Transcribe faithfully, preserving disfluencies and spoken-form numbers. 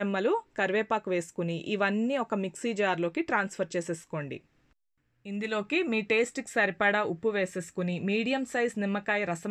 రెమ్మలు కరివేపాకు వేసుకుని ఇవన్నీ ఒక మిక్సీ జార్లోకి ట్రాన్స్ఫర్ చేసేసుకోండి. ఇందులోకి మీ టేస్ట్కి సరిపడా ఉప్పు వేసేసుకుని మీడియం సైజ్ నిమ్మకాయ రసం